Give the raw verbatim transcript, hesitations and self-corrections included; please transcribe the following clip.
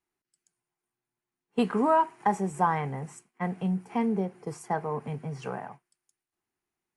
He grew up as a Zionist and intended to settle in Israel.